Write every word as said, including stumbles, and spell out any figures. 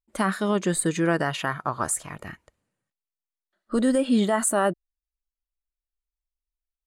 تحقیق و جستجو را در شهر آغاز کردند. حدود هجده ساعت